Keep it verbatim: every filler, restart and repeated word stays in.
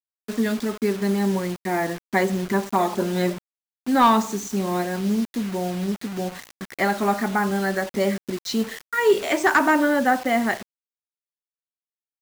O feijão tropeiro da minha mãe, cara, faz muita falta na minha vida. Nossa senhora, muito bom, muito bom. Ela coloca a banana da terra fritinha. Ai, essa, a banana da terra